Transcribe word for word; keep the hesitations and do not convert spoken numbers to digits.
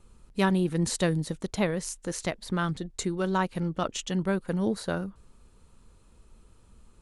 The uneven stones of the terrace the steps mounted to were lichen-blotched and broken also.